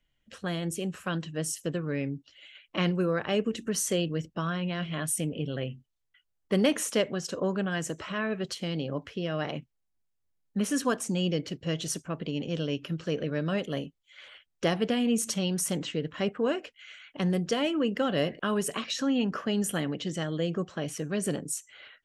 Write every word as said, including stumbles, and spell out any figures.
plans in front of us for the room, and we were able to proceed with buying our house in Italy. The next step was to organise a power of attorney, or P O A. This is what's needed to purchase a property in Italy completely remotely. Davide and his team sent through the paperwork, and the day we got it, I was actually in Queensland, which is our legal place of residence.